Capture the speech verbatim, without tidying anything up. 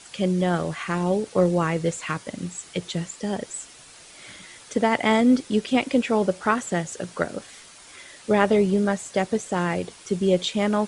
can know how or why this happens. It just does. To that end, you can't control the process of growth. Rather, you must step aside to be a channel